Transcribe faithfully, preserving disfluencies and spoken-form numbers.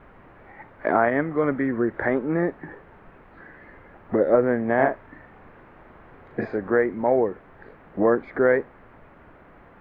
I am going to be repainting it, but other than that, it's a great mower. Works great.